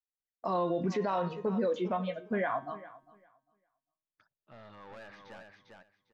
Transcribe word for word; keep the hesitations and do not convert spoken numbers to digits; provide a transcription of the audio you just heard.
呃，我不知道你会不会有这方面的困扰呢？呃，我也是这样。